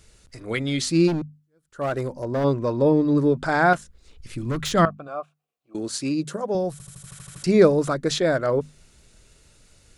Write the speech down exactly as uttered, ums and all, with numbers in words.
And when you see trotting along the lone little path, if you look sharp enough, you will see trouble steals like a shadow.